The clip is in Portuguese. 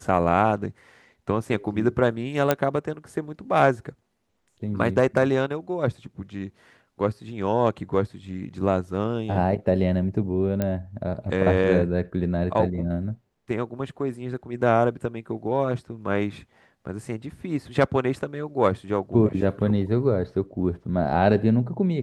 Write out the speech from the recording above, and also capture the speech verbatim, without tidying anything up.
salada. Então, assim, a comida pra mim, ela acaba tendo que ser muito básica. Mas Entendi. da italiana eu gosto, tipo, de... Gosto de nhoque, gosto de, de lasanha. Ah, a italiana é muito boa, né? A, a parte da, da culinária Algum, italiana. tem algumas coisinhas da comida árabe também que eu gosto, mas, mas assim, é difícil. Japonês também eu gosto de Pô, alguns. japonês eu gosto, eu curto. Mas árabe eu nunca comi,